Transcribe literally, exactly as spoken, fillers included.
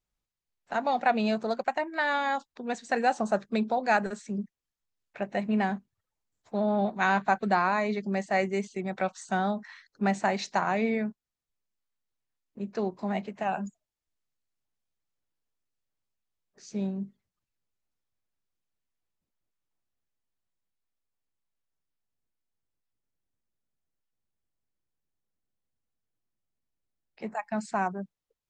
Tá bom pra mim, eu tô louca pra terminar a minha especialização, sabe? Fico bem empolgada, assim, pra terminar com a faculdade, começar a exercer minha profissão, começar a estágio. E tu, como é que tá? Sim. Que tá cansada.